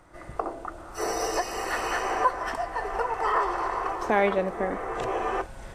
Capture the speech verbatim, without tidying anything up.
Sorry, Jennifer.